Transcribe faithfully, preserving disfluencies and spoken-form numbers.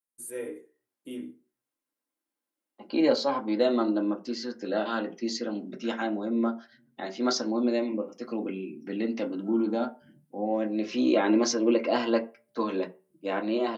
ازاي؟ احكيلي. أكيد يا صاحبي، دايما لما بتيجي سيرة الأهل بتيجي سيرة بتيجي حاجة مهمة. يعني في مثل مهم دايما بفتكره بال... باللي أنت بتقوله ده، وهو إن في يعني مثلا يقول لك أهلك تهلك. يعني إيه